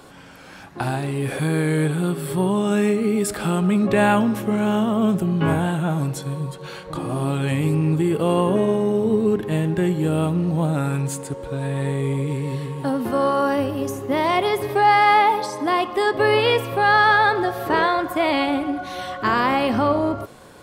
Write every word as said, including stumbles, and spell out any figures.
I heard a voice coming down from the mountains, calling the old and the young ones to play. A voice that is fresh like the breeze from the fountain. I hope